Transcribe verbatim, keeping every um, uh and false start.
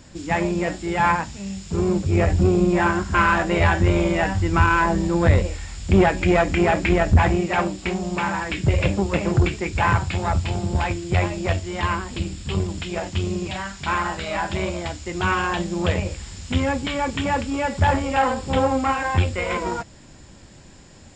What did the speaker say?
Yangatia, Kia Kia, Hare Hare, Simanue, Kia Kia Kia Kia, Tarira, Puma, Ute Kapua, Pua, Yangatia, Kia Kia, Hare Hare, Simanue, Kia Kia Kia Kia, Tarira, Puma,